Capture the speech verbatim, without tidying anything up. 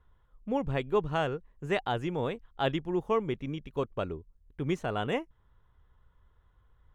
মোৰ ভাগ্য ভাল যে আজি মই "আদিপুৰুষ"ৰ মেটিনী টিকট পালোঁ। তুমি চালানে?